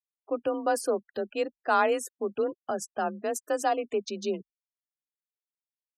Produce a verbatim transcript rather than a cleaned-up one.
कुटुंब सोंपतकीर काळीज फुटून अस्ताव्यस्त जाली तेची जीण.